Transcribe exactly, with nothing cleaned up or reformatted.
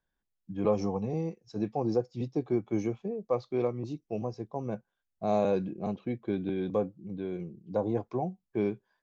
de la journée. Ça dépend des activités que, que je fais parce que la musique, pour moi, c'est comme euh, un truc de, bah, de, d'arrière-plan que